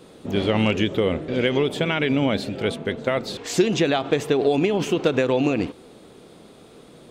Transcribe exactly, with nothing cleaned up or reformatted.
Dezamăgitor. Revoluționarii nu mai sunt respectați. Sângele a peste o mie o sută de români